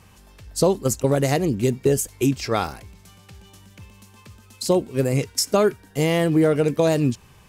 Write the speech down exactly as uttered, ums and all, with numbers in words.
So let's go right ahead and give this a try. So we're going to hit start, and we are going to go ahead and